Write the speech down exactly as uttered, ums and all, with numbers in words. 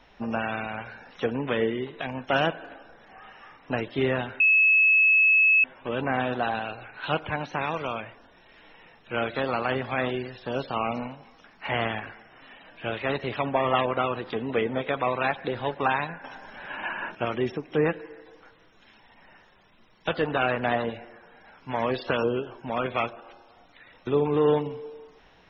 là chuẩn bị ăn Tết này kia. Bữa nay là hết tháng sáu rồi, rồi cái là lay hoay sửa soạn hè, rồi cái thì không bao lâu đâu thì chuẩn bị mấy cái bao rác đi hốt lá, rồi đi xúc tuyết. Ở trên đời này mọi sự, mọi vật luôn luôn